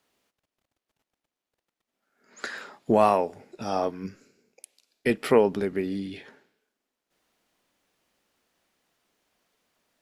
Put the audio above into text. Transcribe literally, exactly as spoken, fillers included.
Wow. Um, it'd probably be